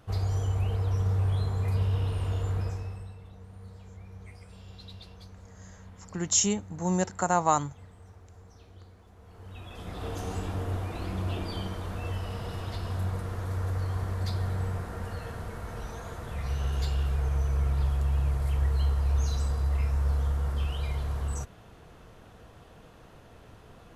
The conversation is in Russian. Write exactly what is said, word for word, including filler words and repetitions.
включи бумер караван.